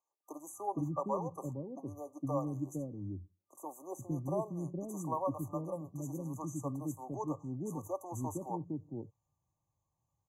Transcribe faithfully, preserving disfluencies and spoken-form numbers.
традиционных оборотов у меня гитары есть. Причем внешне-нейтральные, эти слова на фонограмме тысяча девятьсот шестьдесят третьего года звучат волшебство.